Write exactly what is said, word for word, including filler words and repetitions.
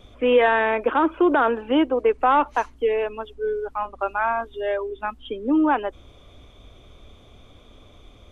C'est un grand saut dans le vide au départ parce que moi, je veux rendre hommage aux gens de chez nous, à notre